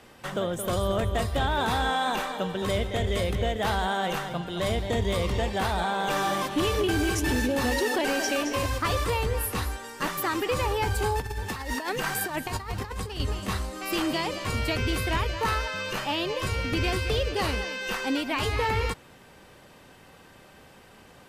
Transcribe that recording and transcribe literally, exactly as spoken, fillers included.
तो सौ टका कंप्लेट रे कराय कंप्लेट रे कराय ही म्यूजिक स्टूडियो रजू करे छे। हाय फ्रेंड्स, आप सांभળી રહ્યા છો આલ્બમ सौ टका complete singer Jagdish Rathwa and विरल तीरगढ़ અને રાઇટર